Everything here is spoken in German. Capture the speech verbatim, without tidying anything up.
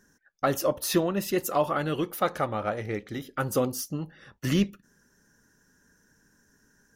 Als Option ist jetzt auch eine Rückfahrkamera erhältlich, ansonsten blieb